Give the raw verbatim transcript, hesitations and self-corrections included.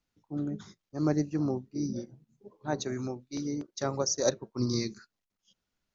kumwe nyamara ibyo umubwiye ntacyo bimubwiye cyangwa se ari kukunnyega